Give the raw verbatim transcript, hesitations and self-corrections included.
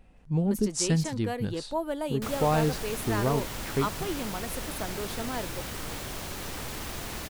Mister Jaishankar எப்போவெல்லாம் இந்தியாவுக்காக பேசுறாரோ அப்ப என் மனசுக்கு சந்தோஷமா இருக்கும்.